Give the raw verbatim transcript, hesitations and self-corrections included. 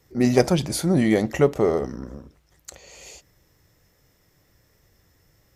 Mais attends, j'ai des souvenirs du Gang Club. euh,